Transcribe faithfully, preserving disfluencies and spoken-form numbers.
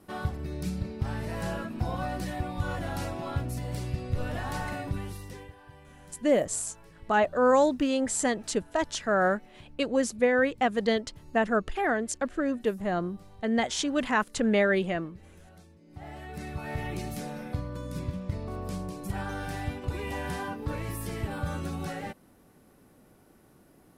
This, by Earl being sent to fetch her, it was very evident that her parents approved of him and that she would have to marry him.